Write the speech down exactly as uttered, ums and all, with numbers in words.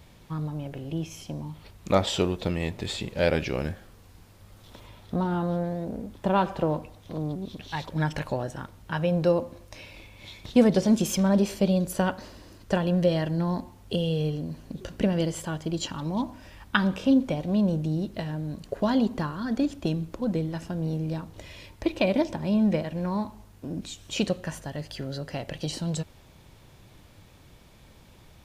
Mamma mia, bellissimo. Assolutamente sì, hai ragione. Ma mh, tra l'altro, mh, ecco, un'altra cosa, avendo... Io vedo tantissima la differenza tra l'inverno e il primavera estate, diciamo, anche in termini di ehm, qualità del tempo della famiglia, perché in realtà in inverno ci tocca stare al chiuso, ok? Perché ci sono giornate